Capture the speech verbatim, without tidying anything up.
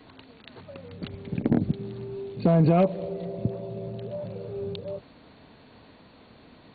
Signs up.